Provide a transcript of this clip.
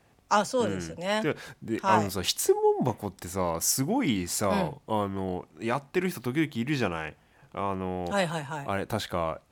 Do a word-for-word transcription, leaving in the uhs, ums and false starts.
あ、そうですね、うん、で, で、はい、あのさ質問箱ってさすごいさ、うん、あのやってる人時々いるじゃない。あの、はいはいはい、あれ確か